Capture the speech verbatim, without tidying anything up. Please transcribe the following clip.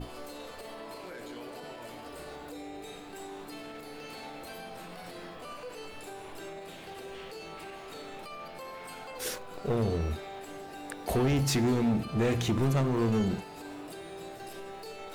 어, 거의 지금 내 기분상으로는